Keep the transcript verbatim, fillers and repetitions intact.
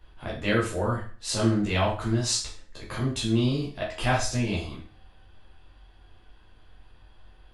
I therefore summoned the alchemist to come to me at Castellane.